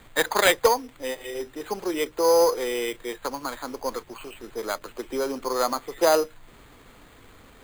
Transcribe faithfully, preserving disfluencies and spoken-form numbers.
Es correcto, eh, es un proyecto eh, que estamos manejando con recursos desde la perspectiva de un programa social